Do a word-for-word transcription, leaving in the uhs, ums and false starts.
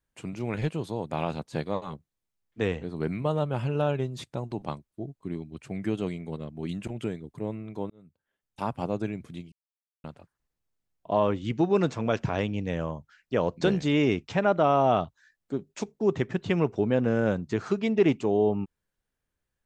존중을 해줘서 나라 자체가 네. 그래서 웬만하면 할랄인 식당도 많고 그리고 뭐 종교적인 거나 뭐 인종적인 거 그런 거는 다 받아들이는 분위기긴 하다. 어, 이 부분은 정말 다행이네요. 이게 네. 어쩐지 캐나다 그 축구 대표팀을 보면은 이제 흑인들이 좀